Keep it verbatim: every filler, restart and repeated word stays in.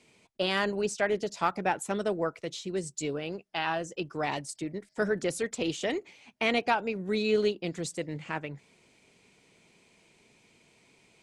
And we started to talk about some of the work that she was doing as a grad student for her dissertation. And it got me really interested in having